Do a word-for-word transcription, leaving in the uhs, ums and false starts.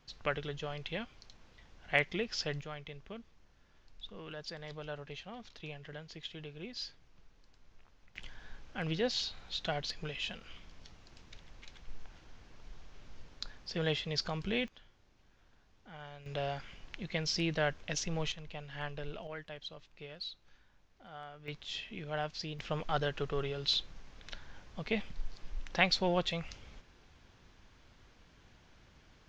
this particular joint here. Right click, set joint input. So let's enable a rotation of three hundred sixty degrees, and we just start simulation. Simulation is complete, and uh, you can see that S E Motion can handle all types of gears, uh, which you would have seen from other tutorials. Okay, thanks for watching.